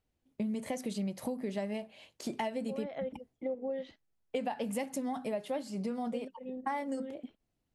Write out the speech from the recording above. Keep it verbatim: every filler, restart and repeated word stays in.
une maîtresse que j'aimais trop, que j'avais, qui avait des Ouais, pépés. avec le stylo rouge. Et bah exactement, et bah tu vois, j'ai demandé à nos Ouais.